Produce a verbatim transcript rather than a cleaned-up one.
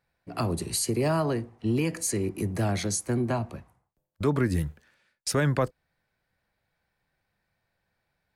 аудиосериалы, лекции и даже стендапы. Добрый день. С вами под...